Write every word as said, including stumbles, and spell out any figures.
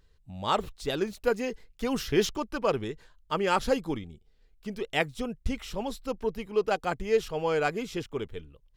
মার্ফ চ্যালেঞ্জটা যে কেউ শেষ করতে পারবে আমি আশাই করিনি, কিন্তু একজন ঠিক সমস্ত প্রতিকূলতা কাটিয়ে সময়ের আগেই শেষ করে ফেলল।